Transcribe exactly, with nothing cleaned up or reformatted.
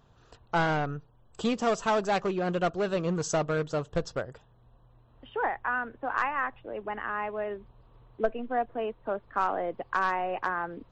Um, can you tell us how exactly you ended up living in the suburbs of Pittsburgh? Sure. Um, so I actually, when I was looking for a place post-college, I um,